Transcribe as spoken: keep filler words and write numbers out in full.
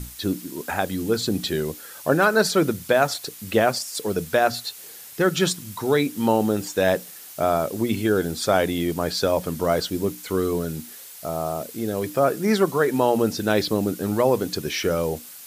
to have you listen to are not necessarily the best guests or the best. They're just great moments that uh, we here at Inside of You, myself and Bryce, we looked through and, uh, you know, we thought these were great moments and nice moments and relevant to the show.